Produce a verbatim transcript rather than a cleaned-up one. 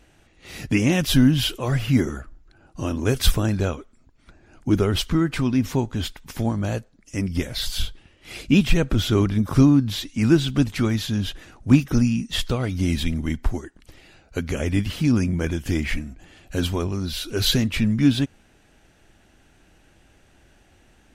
The answers are here on Let's Find Out, with our spiritually focused format and guests. Each episode includes Elizabeth Joyce's weekly stargazing report, a guided healing meditation, as well as ascension music.